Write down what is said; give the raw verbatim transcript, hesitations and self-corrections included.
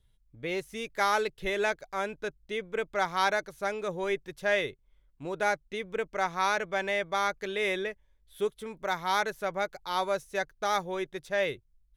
बेसीकाल खेलक अन्त तीव्र प्रहारक सङ्ग होइत छै, मुदा तीव्र प्रहार बनयबाक लेल सूक्ष्म प्रहारसभक आवश्यकता होइत छै।